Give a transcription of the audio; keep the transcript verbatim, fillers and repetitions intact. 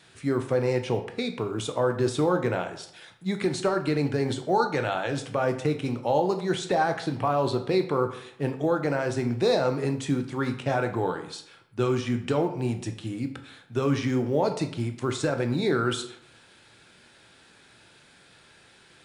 If your financial papers are disorganized, you can start getting things organized by taking all of your stacks and piles of paper and organizing them into three categories. Those you don't need to keep, those you want to keep for seven years,